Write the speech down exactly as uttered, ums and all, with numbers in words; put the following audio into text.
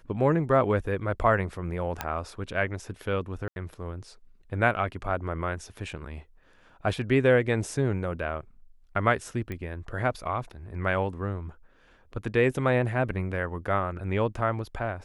But morning brought with it my parting from the old house, which Agnes had filled with her influence, and that occupied my mind sufficiently. I should be there again soon, no doubt. I might sleep again, perhaps often, in my old room. But the days of my inhabiting there were gone, and the old time was past.